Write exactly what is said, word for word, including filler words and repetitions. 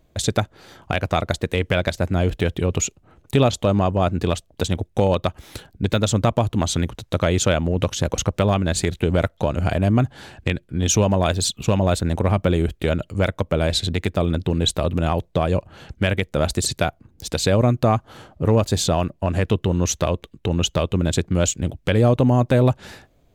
sitä aika tarkasti, että ei pelkästään, että nämä yhtiöt joutuisi tilastoimaan, vaan että ne tilastoitaisiin niin koota. Nyt tässä on tapahtumassa niin totta kai isoja muutoksia, koska pelaaminen siirtyy verkkoon yhä enemmän, niin, niin suomalaisen niin rahapeliyhtiön verkkopeleissä se digitaalinen tunnistautuminen auttaa jo merkittävästi sitä, sitä seurantaa. Ruotsissa on, on hetutunnistautuminen sit myös niin peliautomaateilla.